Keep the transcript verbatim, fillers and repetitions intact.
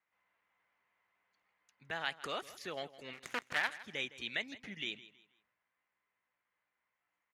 Barakov se rend compte trop tard qu'il a été manipulé.